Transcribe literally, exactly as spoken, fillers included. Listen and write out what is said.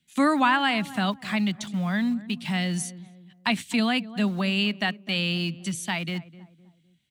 for a while I have felt kind of torn because I feel like the way that they decided